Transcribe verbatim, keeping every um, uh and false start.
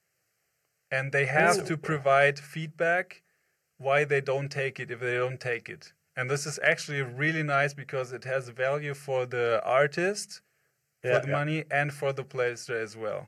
And they have Ooh. to provide feedback why they don't take it if they don't take it. And this is actually really nice because it has value for the artist, yeah, for the yeah. money, and for the player as well.